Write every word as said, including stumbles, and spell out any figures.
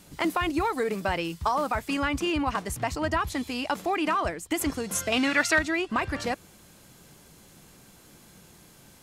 and find your rooting buddy. All of our feline team will have the special adoption fee of forty dollars. This includes spay-neuter surgery, microchip,